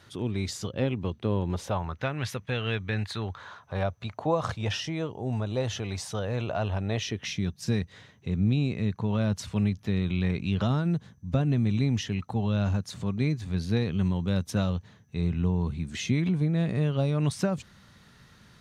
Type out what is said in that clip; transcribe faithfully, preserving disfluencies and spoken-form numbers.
צאו לישראל באותו משא ומתן, מספר בן צור, היה פיקוח ישיר ומלא של ישראל על הנשק שיוצא מקוריאה הצפונית לאיראן, בנמלים של קוריאה הצפונית, וזה למרבה הצער לא הבשיל. והנה רעיון נוסף.